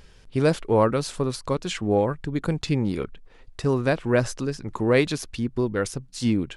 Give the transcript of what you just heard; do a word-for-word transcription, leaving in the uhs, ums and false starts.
He left orders for the Scottish War to be continued, till that restless and courageous people were subdued.